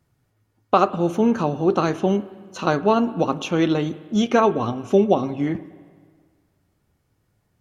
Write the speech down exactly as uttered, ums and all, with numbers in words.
八號風球好大風，柴灣環翠里依家橫風橫雨